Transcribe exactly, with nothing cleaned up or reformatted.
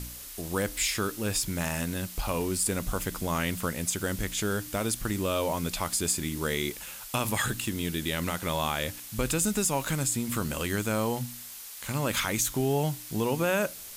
rip shirtless men posed in a perfect line for an Instagram picture, that is pretty low on the toxicity rate of our community, I'm not gonna lie. But doesn't this all kind of seem familiar though? Kind of like high school, a little bit?